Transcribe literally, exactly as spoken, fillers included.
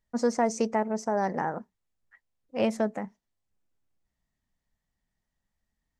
con su salsita rosada al lado. Eso está.